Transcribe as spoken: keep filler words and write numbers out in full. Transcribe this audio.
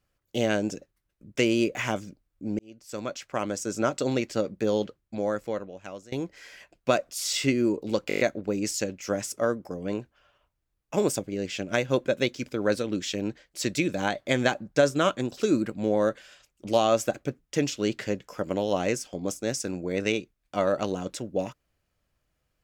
And they have made so much promises, not only to build more affordable housing, but to look at ways to address our growing homeless population. I hope that they keep their resolution to do that, and that does not include more laws that potentially could criminalize homelessness and where they are allowed to walk